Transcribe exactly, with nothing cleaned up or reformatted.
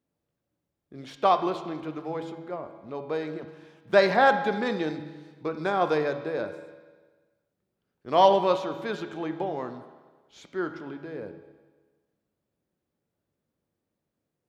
and stop listening to the voice of God and obeying Him. They had dominion, but now they had death. And all of us are physically born, spiritually dead.